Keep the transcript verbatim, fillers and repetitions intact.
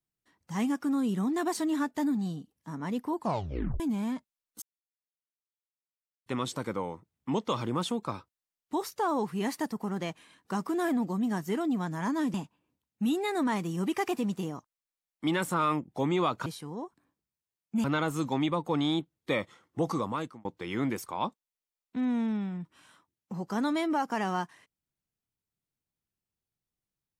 大学のいろんな場所に貼ったのに、あまり効果はないね。出ましたけど、もっと貼りましょうか。ポスターを増やしたところで、学内のゴミがゼロにはならないで、みんなの前で呼びかけてみてよ。皆さん、ゴミはか、でしょ？ね、必ずゴミ箱にって、僕がマイク持って言うんですか？うーん、他のメンバーからは、